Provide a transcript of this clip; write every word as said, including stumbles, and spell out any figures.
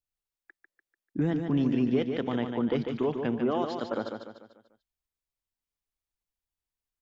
Ühendkuningriigi ettepanek on tehtud rohkem kui aasta pärast.